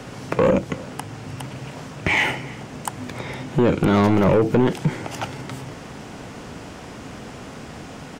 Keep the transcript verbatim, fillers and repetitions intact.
Yep, now I'm going to open it.